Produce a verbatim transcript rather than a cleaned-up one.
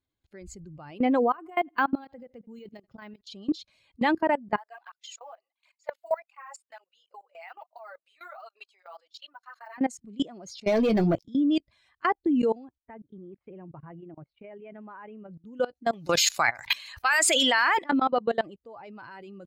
Sa Dubai, nanawagan ang mga taga-taguyod ng climate change ng karagdagang aksyon. Sa forecast ng B O M or Bureau of Meteorology, makakaranas muli ang Australia ng mainit at tuyong tag-init sa ilang bahagi ng Australia na maaaring magdulot ng bushfire. Para sa ilan, ang mga babalang ito ay maaaring mag